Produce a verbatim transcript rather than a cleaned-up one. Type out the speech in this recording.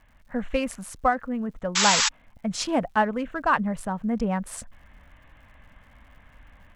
Her face was sparkling with delight, and she had utterly forgotten herself in the dance.